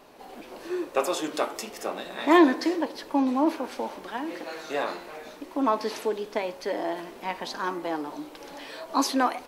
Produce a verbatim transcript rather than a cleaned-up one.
Dat was uw tactiek dan, hè? Eigenlijk? Ja, natuurlijk. Ze konden hem overal voor gebruiken. Ja. Je kon altijd voor die tijd uh, ergens aanbellen. Als we nou